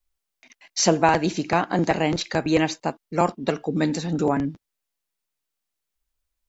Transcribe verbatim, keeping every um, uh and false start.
Se'l va edificar en terrenys que havien estat l'hort del convent de Sant Joan.